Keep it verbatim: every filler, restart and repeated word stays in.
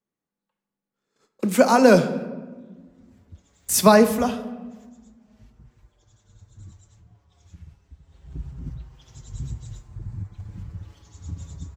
Und für alle Zweifler,